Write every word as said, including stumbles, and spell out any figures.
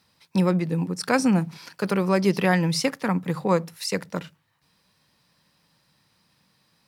не в обиду им будет сказано, которые владеют реальным сектором, приходят в сектор